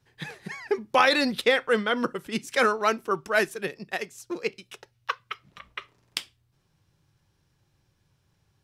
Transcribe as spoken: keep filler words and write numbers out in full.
Biden can't remember if he's going to run for president next week.